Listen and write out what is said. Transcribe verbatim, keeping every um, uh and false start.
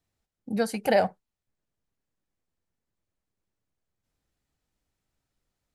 Yo sí creo.